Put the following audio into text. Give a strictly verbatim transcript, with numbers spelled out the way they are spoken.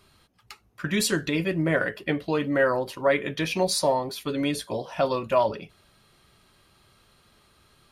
Producer David Merrick employed Merrill to write additional songs for the musical Hello, Dolly!